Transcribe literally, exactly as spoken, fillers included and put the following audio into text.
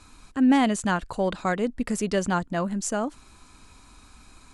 A man is not cold-hearted because he does not know himself.